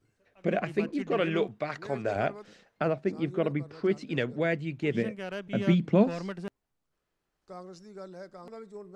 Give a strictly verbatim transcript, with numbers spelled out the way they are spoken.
But I think you've got to look back on that, and I think you've got to be pretty, you know, where do you give it? A B plus?